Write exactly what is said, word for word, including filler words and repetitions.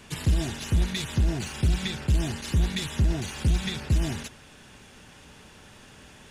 Fumicu, fumicu, fumicu, fumicu.